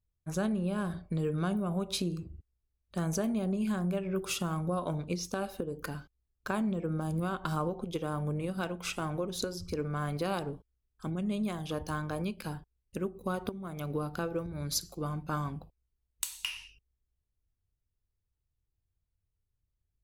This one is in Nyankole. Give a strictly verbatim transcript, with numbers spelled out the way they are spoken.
Tanzania nirimanywaho ki? Tanzania n'ihanga ririkushangwa omu East Africa kandi nirimanywa ahabw'okugira ngu niyo harikushangwa orushozi Kilimanjaro hamwe n'enyanja Tanganyika erikukwata omwanya gwa kabiri omunsi kuba mpango.